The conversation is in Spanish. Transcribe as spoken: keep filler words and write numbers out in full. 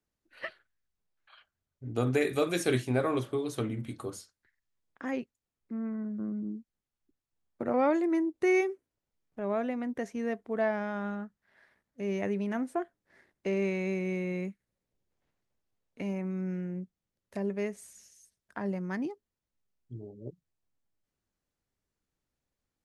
¿Dónde, dónde se originaron los Juegos Olímpicos? Ay, mm, probablemente, probablemente así de pura eh, adivinanza. eh, em, Tal vez Alemania. No.